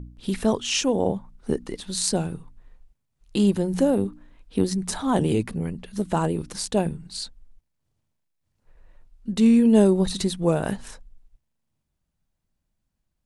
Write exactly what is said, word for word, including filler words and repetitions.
He felt sure that it was so, even though he was entirely ignorant of the value of the stones. "Do you know what it is worth?"